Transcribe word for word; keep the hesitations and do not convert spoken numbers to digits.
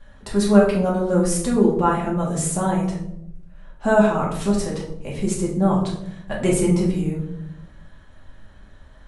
and was working on a low stool by her mother's side. Her heart fluttered, if his did not, at this interview.